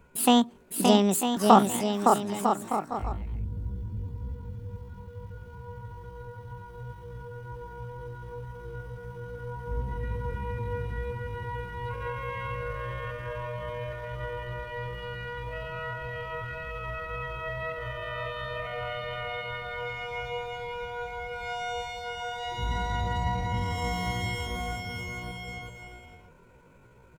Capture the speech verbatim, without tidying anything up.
James Horner.